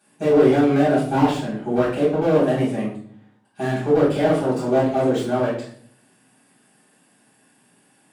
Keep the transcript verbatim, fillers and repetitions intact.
They were young men of fashion who were capable of anything, and who were careful to let others know it.